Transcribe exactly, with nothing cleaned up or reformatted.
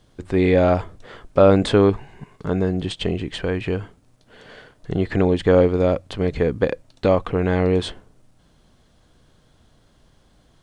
with the uh, burn tool, and then just change the exposure. And you can always go over that to make it a bit darker in areas.